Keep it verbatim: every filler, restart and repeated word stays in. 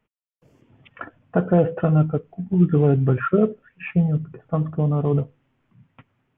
Такая страна, как Куба, вызывает большое восхищение у пакистанского народа.